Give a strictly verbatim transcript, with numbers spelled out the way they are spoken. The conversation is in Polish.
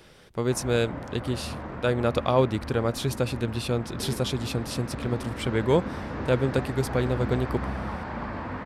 powiedzmy jakieś, dajmy na to Audi, które ma trzysta siedemdziesiąt, trzysta sześćdziesiąt tysięcy kilometrów przebiegu, to ja bym takiego spalinowego nie kupił.